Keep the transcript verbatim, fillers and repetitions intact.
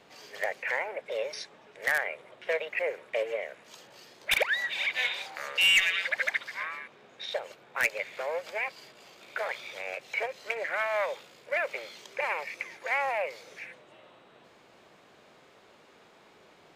The time is nine thirty-two a m So, are you sold yet? Go ahead, take me home. We'll be best friends.